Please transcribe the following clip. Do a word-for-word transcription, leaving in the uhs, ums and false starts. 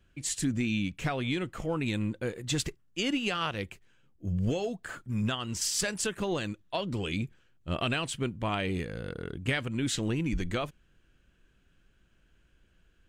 To the Caliunicornian, uh, just idiotic, woke, nonsensical, and ugly uh, announcement by uh, Gavin Mussolini, the governor.